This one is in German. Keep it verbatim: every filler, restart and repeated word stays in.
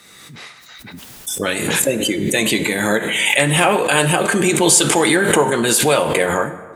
Right. Thank you. Thank you, Gerhard. And how and how can people support your program as well, Gerhard?